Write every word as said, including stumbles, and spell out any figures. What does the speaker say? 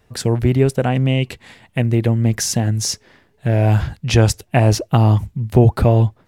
or videos that I make, and they don't make sense uh, just as a vocal